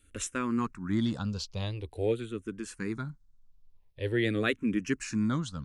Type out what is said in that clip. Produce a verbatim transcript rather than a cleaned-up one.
Dost thou not really understand the causes of the disfavor? Every enlightened Egyptian knows them.